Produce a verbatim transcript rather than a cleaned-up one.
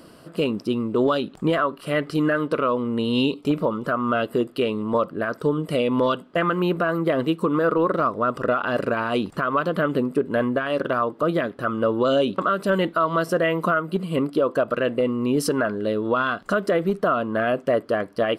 เก่งจริงด้วยเนี่ยเอาแค่ที่นั่งตรงนี้ที่ผมทำมาคือเก่งหมดแล้วทุ่มเทหมดแต่มันมีบางอย่างที่คุณไม่รู้หรอกว่าเพราะอะไรถามว่าถ้าทำถึงจุดนั้นได้เราก็อยากทำนะเว้ยทำเอาชาวเน็ตออกมาแสดงความคิดเห็นเกี่ยวกับประเด็นนี้สนั่นเลยว่าเข้าใจพี่ต่อนะแต่จากใจ